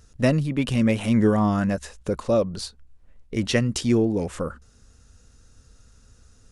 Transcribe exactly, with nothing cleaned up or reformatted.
Then he became a hanger-on at the clubs, a genteel loafer.